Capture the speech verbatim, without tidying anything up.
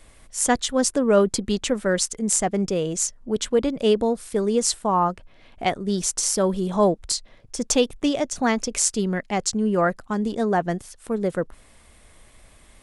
Such was the road to be traversed in seven days, which would enable Phileas Fogg, at least so he hoped, to take the Atlantic steamer at New York on the eleventh for Liverpool.